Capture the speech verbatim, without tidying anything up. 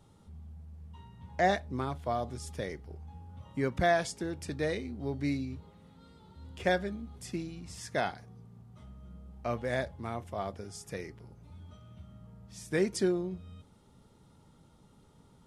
At My Father's Table. Your pastor today will be Kevin T. Scott of At My Father's Table. Stay tuned.